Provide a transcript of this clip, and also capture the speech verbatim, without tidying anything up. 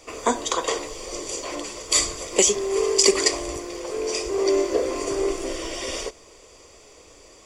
Hein, je te rappelle. Vas-y, je t'écoute.